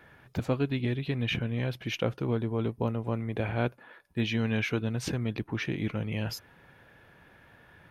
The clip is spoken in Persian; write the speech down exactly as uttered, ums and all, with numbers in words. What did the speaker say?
اتفاق دیگری که نشانهای از پیشرفت والیبال بانوان می‌دهد، لژیونر شدن سه ملی‌پوش ایرانی است.